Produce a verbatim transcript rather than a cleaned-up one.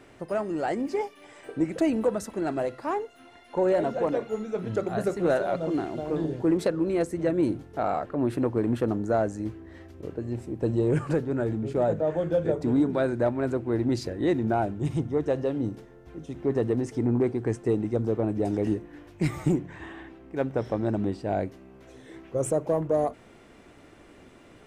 soko langu la nje, nikitoa ingoma soko la Marekani. Kwa hiyo anakuwa na kuumiza vichwa kabisa, kwa hakuna kuelimisha dunia si jamii. Ah, kama unashindwa kuelimisha na mzazi, utajiona utajiona elimishwaje? Eti wimbo hizo damu anaweza kuelimisha. Yeye ni nani? Kio cha jamii. Hicho kio cha jamii sikinunulie kiko stand kila mtu anajiangalia. Kila mtu apambana na maisha yake. Kwa sababu kwamba